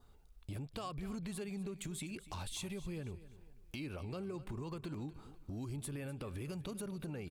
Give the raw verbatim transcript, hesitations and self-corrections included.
ఎంత అభివృద్ధి జరిగిందో చూసి ఆశ్చర్యపోయాను. ఈ రంగంలో పురోగతులు ఊహించలేనంత వేగంతో జరుగుతున్నాయి.